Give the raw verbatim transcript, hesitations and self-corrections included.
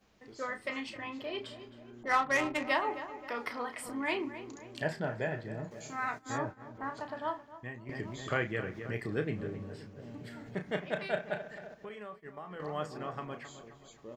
You're finished rain gauge. You're all ready to go. Go collect some rain. That's not bad, you know? Uh, yeah. No, not bad at all. Man, you could probably get a, make a living doing this. Well, you know, if your mom ever wants to know how much